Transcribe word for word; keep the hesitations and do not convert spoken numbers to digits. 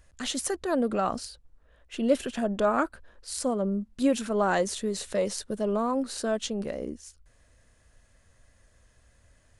As she set down the glass, she lifted her dark, solemn, beautiful eyes to his face with a long, searching gaze.